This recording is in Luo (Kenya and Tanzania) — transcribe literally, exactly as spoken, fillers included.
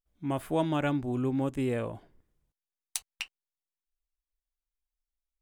Mafua marambulu modhiewo